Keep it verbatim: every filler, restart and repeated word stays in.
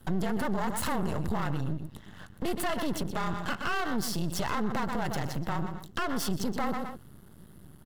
毋则佫无啊臭着破面。你早起一包，啊暗时食暗饱，过来食一包，暗时一包。